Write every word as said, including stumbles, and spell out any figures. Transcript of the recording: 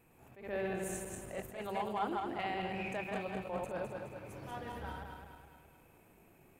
because it's been a long one and definitely looking forward to it.